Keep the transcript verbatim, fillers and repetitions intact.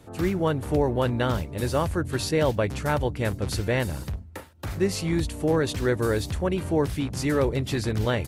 three one four one nine and is offered for sale by Travel Camp of Savannah. This used Forest River is twenty-four feet zero inches in length,